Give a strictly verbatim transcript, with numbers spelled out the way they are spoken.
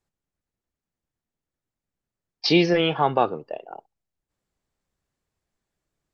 チーズインハンバーグみたいな。